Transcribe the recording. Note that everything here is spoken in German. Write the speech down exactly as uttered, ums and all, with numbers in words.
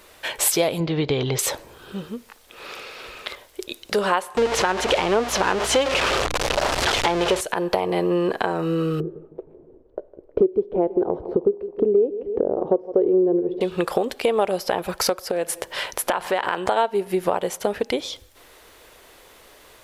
sehr individuell ist. Du hast mit zwanzig einundzwanzig einiges an deinen ähm, Tätigkeiten auch zurückgelegt. Hat es da irgendeinen bestimmten Grund gegeben oder hast du einfach gesagt, so jetzt, jetzt darf wer anderer? Wie, wie war das dann für dich?